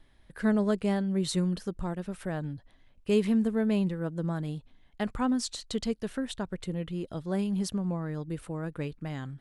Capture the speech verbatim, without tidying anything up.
The colonel again resumed the part of a friend, gave him the remainder of the money, and promised to take the first opportunity of laying his memorial before a great man.